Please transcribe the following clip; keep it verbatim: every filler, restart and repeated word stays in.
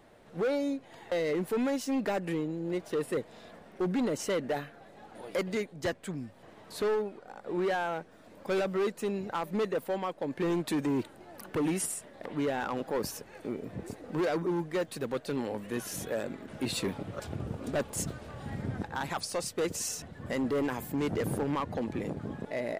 we uh, information gathering nature say obi na sheda ede jatum. So uh, we are collaborating. I've made a formal complaint to the police. We are on course. We, are, we will get to the bottom of this um, issue. But I have suspects, and then I've made a formal complaint. Uh,